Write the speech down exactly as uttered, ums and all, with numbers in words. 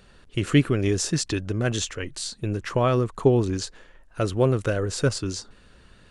He frequently assisted the magistrates in the trial of causes as one of their assessors.